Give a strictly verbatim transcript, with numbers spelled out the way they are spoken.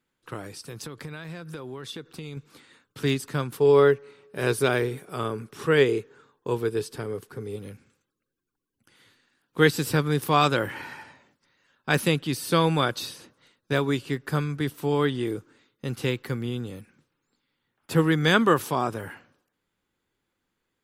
Christ. And so can I have the worship team please come forward as I um, pray over this time of communion. Gracious Heavenly Father, I thank you so much that we could come before you and take communion. To remember, Father,